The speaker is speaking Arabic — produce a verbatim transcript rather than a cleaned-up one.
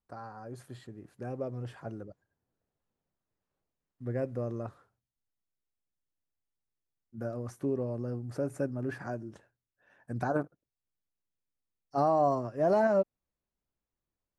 بتاع يوسف الشريف ده بقى ملوش حل بقى. بجد والله. ده اسطوره والله، مسلسل ملوش حل. انت عارف. اه يا لا.